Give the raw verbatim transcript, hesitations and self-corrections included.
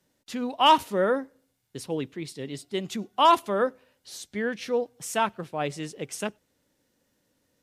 to offer, this holy priesthood, is then to offer spiritual sacrifices accepted.